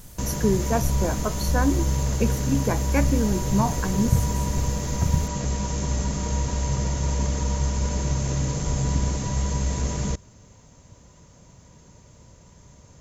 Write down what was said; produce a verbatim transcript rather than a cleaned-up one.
Ce que Jasper Hobson expliqua catégoriquement à Missis